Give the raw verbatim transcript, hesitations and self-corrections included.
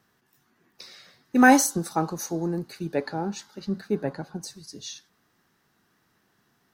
Die meisten frankophonen Quebecer sprechen Quebecer Französisch.